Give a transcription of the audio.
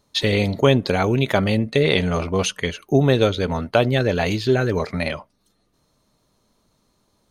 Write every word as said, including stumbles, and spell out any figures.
Se encuentra únicamente en los bosques húmedos de montaña de la isla de Borneo.